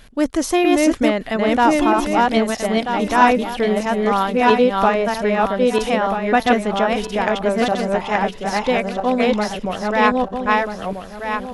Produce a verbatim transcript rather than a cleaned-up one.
With the same movement and without possible instant, he dived through headlong, aided by a spring from his tail, much as a jumping jack goes to the head of the stick, only much more rapidly.